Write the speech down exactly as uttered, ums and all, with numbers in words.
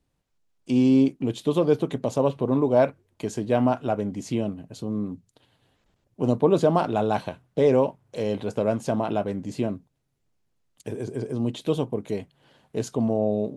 Y lo chistoso de esto que pasabas por un lugar que se llama La Bendición. Es un, bueno, el pueblo se llama La Laja, pero el restaurante se llama La Bendición. Es, es- es muy chistoso porque es como